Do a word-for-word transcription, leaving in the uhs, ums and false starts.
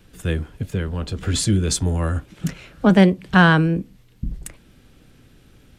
if they if they want to pursue this more. Well, then um,